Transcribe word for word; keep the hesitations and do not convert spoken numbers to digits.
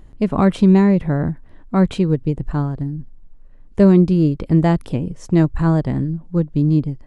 If Archie married her, Archie would be the paladin, though indeed, in that case, no paladin would be needed.